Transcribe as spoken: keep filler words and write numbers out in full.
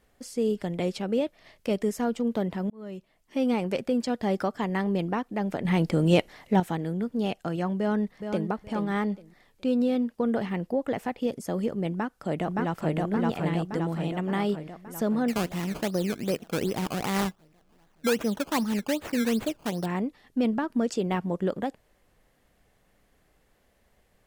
Russia gần đây cho biết, kể từ sau trung tuần tháng mười, hình ảnh vệ tinh cho thấy có khả năng miền Bắc đang vận hành thử nghiệm lò phản ứng nước nhẹ ở Yongbyon, tỉnh Bắc Pyongan. Tuy nhiên, quân đội Hàn Quốc lại phát hiện dấu hiệu miền Bắc khởi động lò khởi động nước nhẹ này từ mùa hè năm nay, sớm hơn vài tháng so với nhận định của i a e a. Bộ trưởng Quốc phòng Hàn Quốc Shin Won-sik phỏng đoán miền Bắc mới chỉ nạp một lượng đất